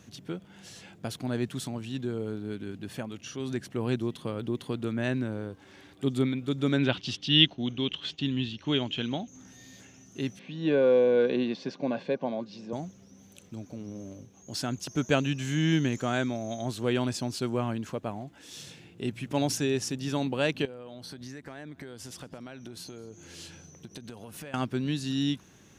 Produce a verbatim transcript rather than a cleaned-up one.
un petit peu, parce qu'on avait tous envie de, de, de faire d'autres choses, d'explorer d'autres, d'autres domaines, euh, d'autres domaines, d'autres domaines artistiques ou d'autres styles musicaux éventuellement. Et puis, euh, et c'est ce qu'on a fait pendant dix ans. Donc on, on s'est un petit peu perdu de vue, mais quand même en, en se voyant, en essayant de se voir une fois par an. Et puis pendant ces, ces dix ans de break, on se disait quand même que ce serait pas mal de, se, de peut-être de refaire un peu de musique.